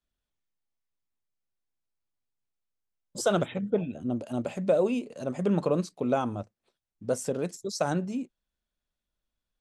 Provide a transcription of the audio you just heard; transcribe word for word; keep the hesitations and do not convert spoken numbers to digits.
بص انا بحب ال... انا ب... انا بحب قوي، انا بحب المكرونات كلها عامه. بس الريد صوص عندي